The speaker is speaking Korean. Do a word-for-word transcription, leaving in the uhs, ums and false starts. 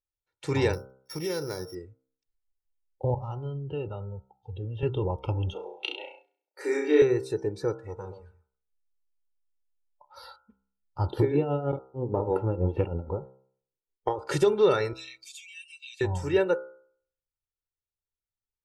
두리안. 두리안은 알지? 어, 아는데 나는 그 냄새도 맡아본 적 없긴 해. 그게 진짜 냄새가 대박이야. 아, 그, 두리안만큼의 어, 냄새라는 거야? 어, 그 정도는 아닌데, 그 중에 하나가 이제 어. 두리안 같은